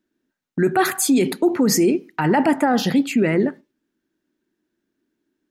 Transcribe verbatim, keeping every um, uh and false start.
Le parti est opposé à l'abattage rituel.